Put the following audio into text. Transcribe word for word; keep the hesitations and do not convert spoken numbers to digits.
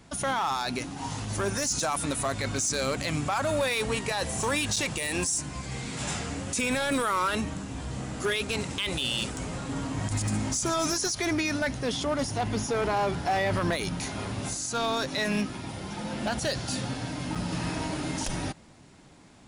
Frog for this Jaw from the Frog episode. And by the way, we got three chickens: Tina and Ron, Greg and Andy. So this is going to be like the shortest episode I've, I ever make. So, and that's it.